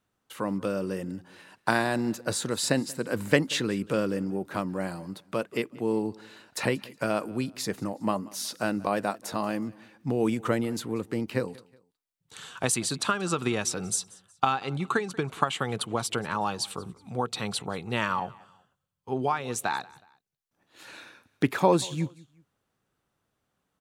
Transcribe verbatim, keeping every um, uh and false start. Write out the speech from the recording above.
from Berlin, and a sort of sense that eventually Berlin will come round, but it will take uh, weeks, if not months, and by that time, more Ukrainians will have been killed. I see. So time is of the essence, uh, and Ukraine's been pressuring its Western allies for more tanks right now. Why is that? Because you